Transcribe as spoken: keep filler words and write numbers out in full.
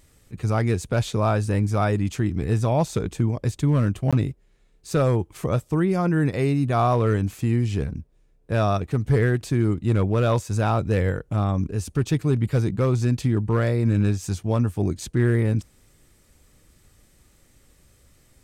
because I get specialized anxiety treatment, is also two, it's two hundred twenty. So for a three hundred eighty dollars infusion, uh, compared to, you know, what else is out there, um, it's particularly because it goes into your brain and it's this wonderful experience.